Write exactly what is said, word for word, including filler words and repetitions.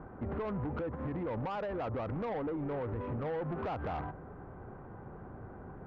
Citron bucăți Rio Mare la doar nouă lei nouăzeci și nouă bucata.